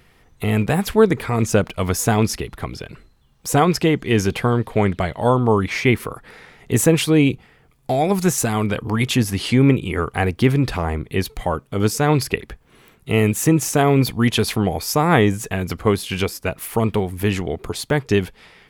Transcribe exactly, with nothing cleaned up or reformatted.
And that's where the concept of a soundscape comes in. Soundscape is a term coined by R. Murray Schafer. Essentially, all of the sound that reaches the human ear at a given time is part of a soundscape. And since sounds reach us from all sides, as opposed to just that frontal visual perspective,